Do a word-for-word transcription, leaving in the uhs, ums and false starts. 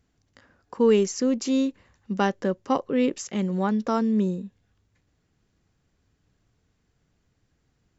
Kuih Suji Butter Pork Ribs and Wonton Mee